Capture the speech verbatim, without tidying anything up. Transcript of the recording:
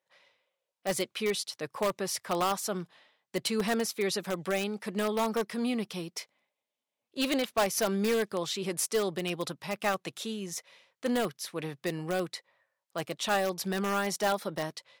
As it pierced the corpus callosum, the two hemispheres of her brain could no longer communicate. Even if by some miracle she had still been able to peck out the keys, the notes would have been rote, like a child's memorized alphabet,